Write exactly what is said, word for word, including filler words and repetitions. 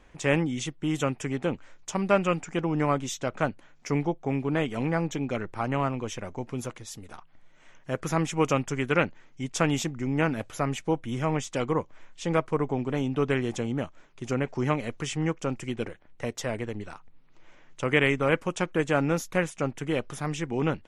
젠 이십 비 전투기 등 첨단 전투기를 운용하기 시작한 중국 공군의 역량 증가를 반영하는 것이라고 분석했습니다. 에프 삼십오 전투기들은 이천이십육 년 에프 삼십오 비형을 시작으로 싱가포르 공군에 인도될 예정이며 기존의 구형 에프 십육 전투기들을 대체하게 됩니다. 적의 레이더에 포착되지 않는 스텔스 전투기 에프 삼십오는